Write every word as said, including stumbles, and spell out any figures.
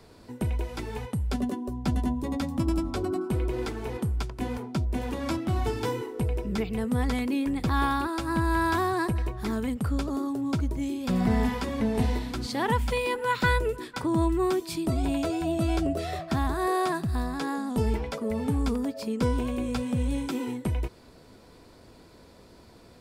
معنى مالنين آه هابنكم وقدي شرفي محن كوموجينين هاي كوموجينين